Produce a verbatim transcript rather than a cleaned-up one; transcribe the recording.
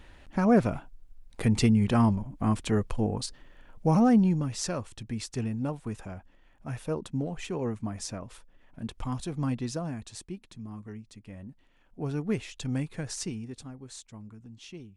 However, continued Armand after a pause, while I knew myself to be still in love with her, I felt more sure of myself, and part of my desire to speak to Marguerite again was a wish to make her see that I was stronger than she.